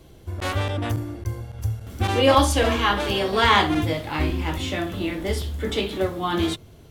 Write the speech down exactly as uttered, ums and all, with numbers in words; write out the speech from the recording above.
We also have the Aladdin that I have shown here. This particular one is